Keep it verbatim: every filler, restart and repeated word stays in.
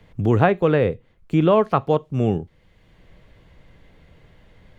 বুঢ়াই কলে কিলৰ তাপত মোৰ